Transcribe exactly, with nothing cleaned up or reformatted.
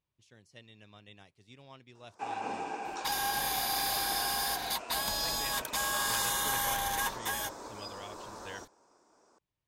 insurance heading into Monday night because you don't want to be left behind. Some other options there.